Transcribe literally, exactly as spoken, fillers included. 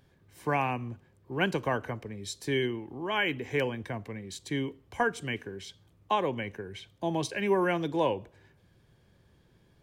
from rental car companies to ride-hailing companies to parts makers, automakers, almost anywhere around the globe.